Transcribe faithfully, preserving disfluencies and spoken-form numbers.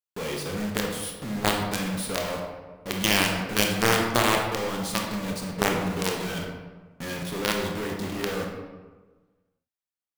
place. I think that's one thing. So again, that's very thoughtful and something that's important to build in. And so that was great to hear.